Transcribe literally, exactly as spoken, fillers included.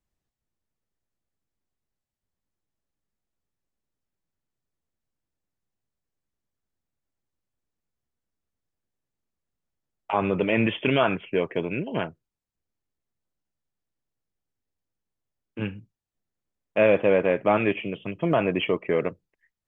Anladım. Endüstri mühendisliği okuyordun değil mi? Hı. Evet evet evet. Ben de üçüncü sınıfım. Ben de diş okuyorum.